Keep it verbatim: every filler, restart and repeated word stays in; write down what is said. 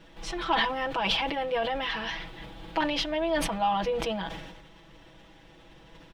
ฉันขอทำงานต่อแค่เดือนเดียวได้ไหมคะตอนนี้ฉันไม่มีเงินสำรองแล้วจริงๆอะ